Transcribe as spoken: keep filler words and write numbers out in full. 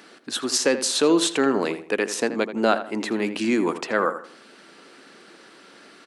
This was said so sternly that it sent McNutt into an ague of terror.